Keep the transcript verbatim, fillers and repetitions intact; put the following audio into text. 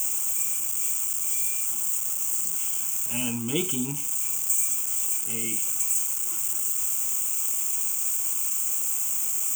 and making a